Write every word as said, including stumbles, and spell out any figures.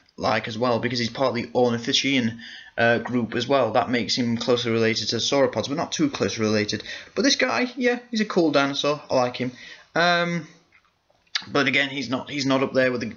like as well, because he's part of the Ornithischian uh, group as well. That makes him closely related to sauropods, but not too closely related. But this guy, yeah, he's a cool dinosaur. I like him. Um, but again, he's not he's not up there with the